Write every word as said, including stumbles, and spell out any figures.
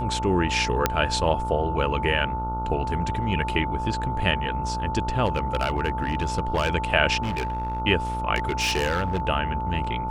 Long story short, I saw Falwell again, told him to communicate with his companions and to tell them that I would agree to supply the cash needed if I could share in the diamond making.